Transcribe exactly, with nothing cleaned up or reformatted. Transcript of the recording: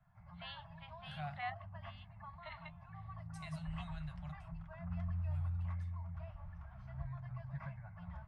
Sí, sí, sí, Ajá. creo que sí. Sí, es un muy buen deporte. Muy buen deporte.